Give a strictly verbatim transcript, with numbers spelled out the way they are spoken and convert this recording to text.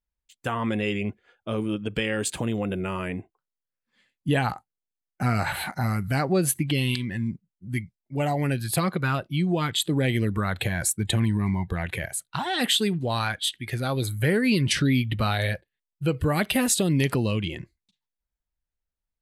dominating over the Bears twenty-one to nine. Yeah. Uh, uh, that was the game. And the, what I wanted to talk about, you watched the regular broadcast, the Tony Romo broadcast. I actually watched, because I was very intrigued by it, the broadcast on Nickelodeon.